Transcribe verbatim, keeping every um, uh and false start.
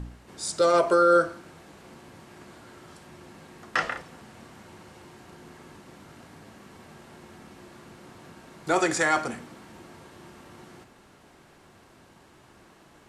stopper, nothing's happening.